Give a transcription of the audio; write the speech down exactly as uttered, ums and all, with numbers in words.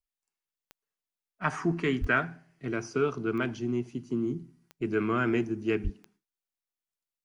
Afou Keïta est la sœur de Madjene Fitini et de Mohamed Diaby.